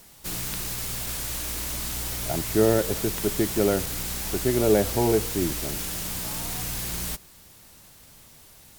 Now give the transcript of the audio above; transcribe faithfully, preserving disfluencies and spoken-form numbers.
I'm sure at this particular, particularly holy season,